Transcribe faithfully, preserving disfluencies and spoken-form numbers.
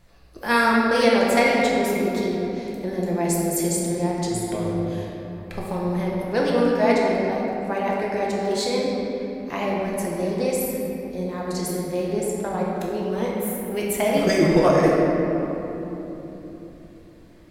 Um, but yeah, no, Teddy introduced me to Keith, and then the rest is history. I've just been performing with him. Really, when we graduated, like right after graduation, I went to Vegas, and I was just in Vegas for like three months with Teddy. Wait, what?